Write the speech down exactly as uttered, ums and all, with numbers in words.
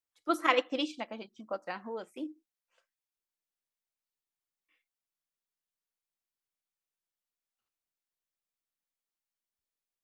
Tipo os Hare Krishna que a gente encontra na rua, assim?